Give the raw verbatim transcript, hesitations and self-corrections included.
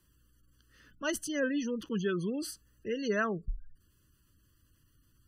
Mas tinha ali junto com Jesus Eliel.